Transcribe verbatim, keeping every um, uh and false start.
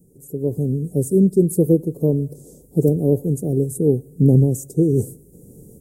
Letzte Woche aus Indien zurückgekommen, hat dann auch uns alle so Namaste